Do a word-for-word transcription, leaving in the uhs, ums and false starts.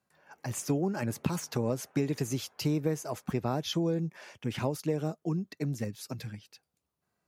Als Sohn eines Pastors bildete sich Teves auf Privatschulen, durch Hauslehrer und im Selbstunterricht.